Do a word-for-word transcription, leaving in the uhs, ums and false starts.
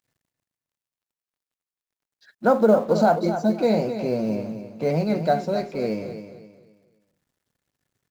No, pero, o sea, piensa que, que, que es en el caso de que